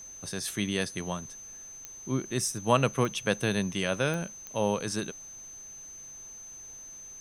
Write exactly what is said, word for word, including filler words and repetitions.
as three D as they want. Is one approach better than the other, or is it